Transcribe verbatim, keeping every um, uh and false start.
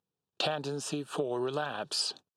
Tendency for relapse.